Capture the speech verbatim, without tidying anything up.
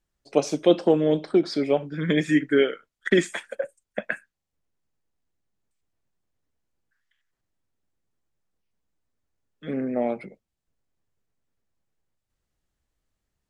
Bah, c'est pas trop mon truc, ce genre de musique de triste. Non, je-